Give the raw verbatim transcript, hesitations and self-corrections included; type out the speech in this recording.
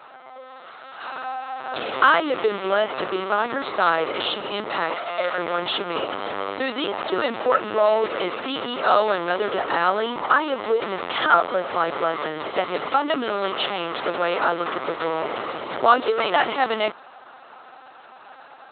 I have been blessed to be by her side as she impacts everyone she meets. Through these two important roles as C E O and mother to Allie, I have witnessed countless life lessons that have fundamentally changed the way I look at the world. While you may not have an